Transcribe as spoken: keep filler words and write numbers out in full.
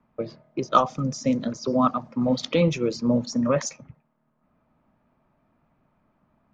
is often seen as one of the most dangerous moves in wrestling.